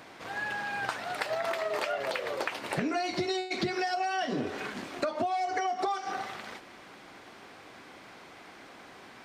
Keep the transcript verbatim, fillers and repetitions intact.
Henry kini Kim Lerang.